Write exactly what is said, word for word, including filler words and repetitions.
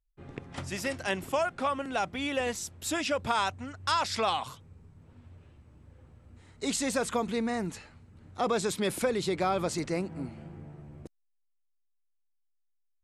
Sie sind ein vollkommen labiles Psychopathen-Arschloch. Ich sehe es als Kompliment. Aber es ist mir völlig egal, was Sie denken.